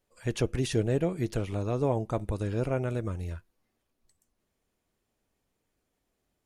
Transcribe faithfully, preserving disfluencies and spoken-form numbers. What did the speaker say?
hecho prisionero y trasladado a un campo de guerra en Alemania.